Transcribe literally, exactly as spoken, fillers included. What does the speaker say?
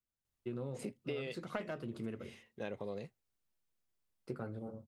っていうのを設定書いた後に決めればいい。なるほどね。って感じかな。